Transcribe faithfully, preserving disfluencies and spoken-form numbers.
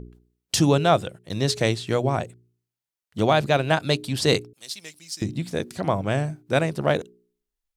to another. In this case, your wife. Your wife got to not make you sick. Man, she make me sick. You can say, come on, man. That ain't the right.